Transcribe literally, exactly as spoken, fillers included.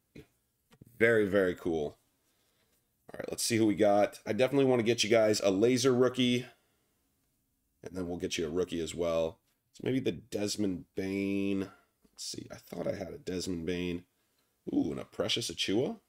Very, very cool. All right, let's see who we got. I definitely want to get you guys a laser rookie. And then we'll get you a rookie as well. So maybe the Desmond Bain. Let's see. I thought I had a Desmond Bain. Ooh, and a Precious Achiuwa.